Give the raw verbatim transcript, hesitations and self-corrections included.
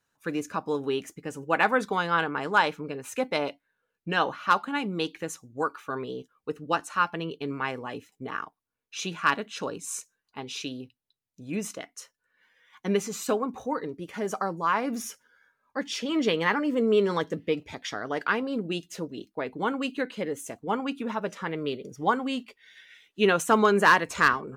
for these couple of weeks because whatever's going on in my life, I'm going to skip it. No, how can I make this work for me with what's happening in my life now? She had a choice and she used it. And this is so important because our lives are changing. And I don't even mean in like the big picture. Like I mean week to week. Like one week your kid is sick. One week you have a ton of meetings. One week, you know, someone's out of town.